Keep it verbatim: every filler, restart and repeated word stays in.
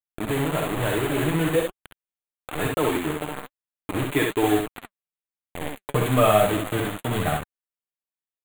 안 되는 거 아니냐 이런 얘기를 했는데 안 했다고 얘기했다. 이렇게 또 거짓말이 그 통이 나.